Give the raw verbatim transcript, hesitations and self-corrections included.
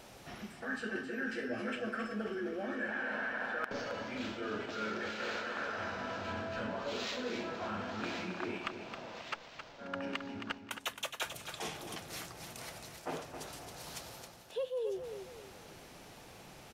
Parts of the dinner table. How much more comfortable do we want it? You deserve better. Tomorrow free on V T V.